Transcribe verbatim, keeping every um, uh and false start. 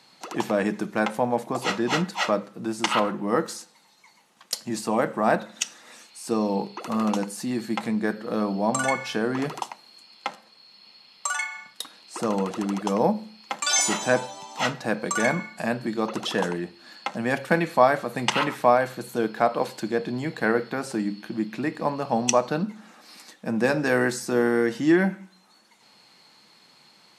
if I hit the platform. Of course I didn't, but this is how it works. You saw it, right? So uh, let's see if we can get uh, one more cherry. So here we go. So tap and tap again, and we got the cherry. And we have twenty-five. I think twenty-five is the cutoff to get a new character. So you we click on the home button, and then there is uh, here